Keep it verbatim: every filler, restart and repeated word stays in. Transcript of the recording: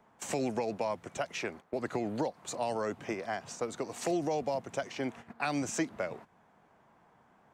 full roll bar protection, what they call R O P S, R O P S. So it's got the full roll bar protection and the seat belt.